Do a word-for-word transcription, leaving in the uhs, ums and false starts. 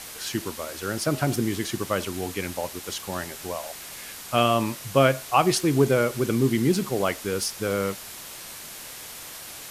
supervisor. And sometimes the music supervisor will get involved with the scoring as well. Um, but obviously with a, with a movie musical like this, the,